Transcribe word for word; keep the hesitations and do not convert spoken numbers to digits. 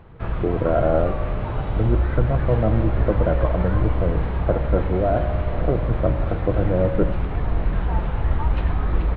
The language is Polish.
które nie przynoszą nam nic dobrego, one nie są per se złe, są tylko stworzenia zyski.